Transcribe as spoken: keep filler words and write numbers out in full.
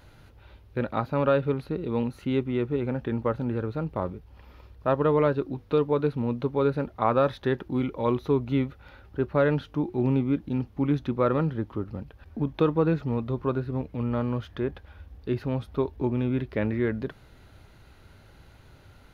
এখানে আসাম রাইফেলসে এবং সিএপিএফে এখানে টেন পার্সেন্ট রিজার্ভেশন পাবে। তারপরে বলা আছে Uttar Pradesh, Madhya Pradesh and other state will also give preference two Agniveer in police department recruitment. Uttar Pradesh, Madhya Pradesh এবং অন্যান্য স্টেট এই সমস্ত অগ্নিবীর ক্যান্ডিডেটদের